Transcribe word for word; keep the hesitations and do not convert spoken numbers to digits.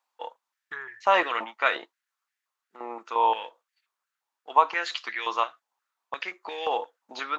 最後のにかい、うんと、お化け屋敷と餃子、まあ、結構自分